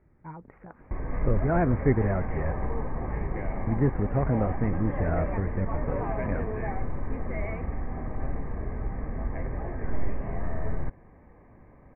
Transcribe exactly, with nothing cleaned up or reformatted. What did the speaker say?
Awesome. So if y'all haven't figured out yet, we just were talking about Saint Lucia, our first episode. Yeah.